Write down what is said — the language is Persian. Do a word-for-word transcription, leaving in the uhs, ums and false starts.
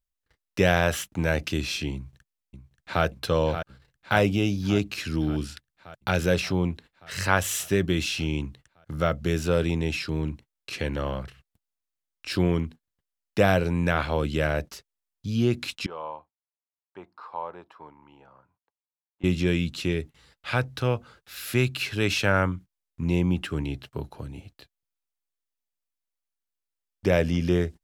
دست نکشین. حتی اگه یک روز ازشون خسته بشین و بذارینشون کنار. چون در نهایت یک جا به کارتون میان. یه جایی که حتی فکرشم نمیتونید بکنید. دلیل